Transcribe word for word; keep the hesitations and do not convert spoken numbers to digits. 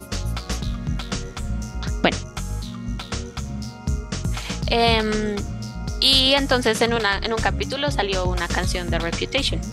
Bueno, eh, y entonces en, una, en un capítulo salió una canción de Reputation.